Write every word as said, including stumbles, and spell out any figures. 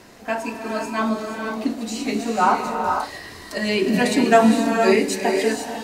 Wakacje, które znam od kilkudziesięciu lat i wreszcie udało mi się być, także